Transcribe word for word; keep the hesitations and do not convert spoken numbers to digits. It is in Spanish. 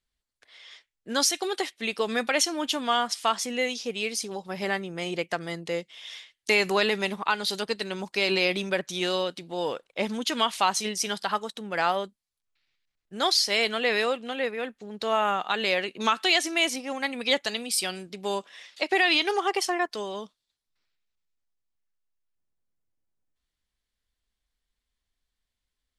No sé cómo te explico, me parece mucho más fácil de digerir si vos ves el anime directamente. Te duele menos a nosotros que tenemos que leer invertido, tipo, es mucho más fácil si no estás acostumbrado. No sé, no le veo, no le veo el punto a, a leer. Más todavía si me decís que es un anime que ya está en emisión, tipo, esperaría nomás a que salga todo.